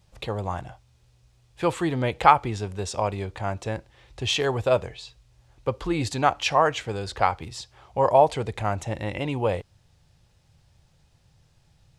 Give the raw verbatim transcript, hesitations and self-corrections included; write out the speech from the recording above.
Carolina. Feel free to make copies of this audio content to share with others, but please do not charge for those copies or alter the content in any way.